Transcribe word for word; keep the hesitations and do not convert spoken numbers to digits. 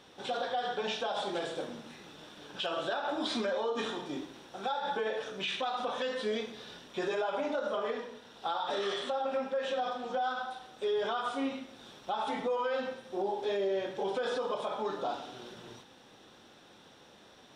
אפשר לקחת בין שתי הסמסטרים. עכשיו, זה היה קורס מאוד איכותי. רק במשפט וחצי, כדי להבין את הדברים, הסמ"פ של הפלוגה, רפי, רפי גורן, הוא פרופסור בפקולטה.